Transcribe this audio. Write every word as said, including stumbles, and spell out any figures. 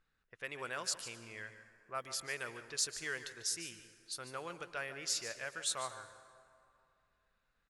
If anyone else came near, Labismena would disappear into the sea, so no one but Dionysia ever saw her.